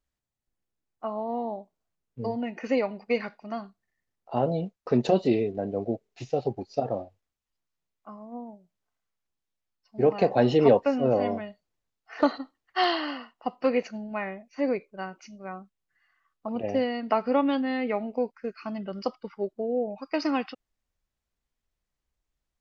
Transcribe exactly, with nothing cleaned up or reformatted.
어, 음. 너는 그새 영국에 갔구나. 아니, 근처지. 난 영국 비싸서 못 살아. 어, 이렇게 정말 관심이 바쁜 없어요. 삶을, 바쁘게 정말 살고 있구나, 친구야. 그래. 아무튼, 나 그러면은 영국 그 가는 면접도 보고 학교 생활 좀